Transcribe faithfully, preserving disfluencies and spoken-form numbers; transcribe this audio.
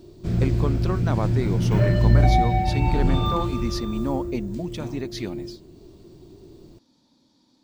El control nabateo sobre el comercio se incrementó y diseminó en muchas direcciones.